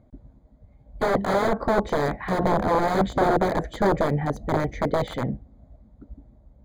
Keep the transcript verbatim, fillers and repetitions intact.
In our culture, having a large number of children has been a tradition.